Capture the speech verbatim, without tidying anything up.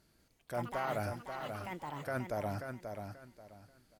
Cantara, cantara, cantara, cantara, cantara.